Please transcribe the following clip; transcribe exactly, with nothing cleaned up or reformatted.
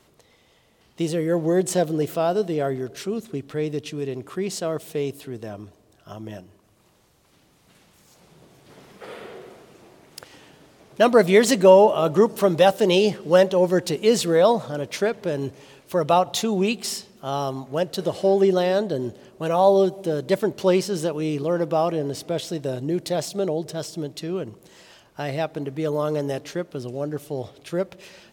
These are your words, Heavenly Father. They are your truth. We pray that you would increase our faith through them. Amen. A number of years ago, a group from Bethany went over to Israel on a trip, and for about two weeks um, went to the Holy Land and went all of the different places that we learn about, and especially the New Testament, Old Testament too. And I happened to be along on that trip. It was a wonderful trip.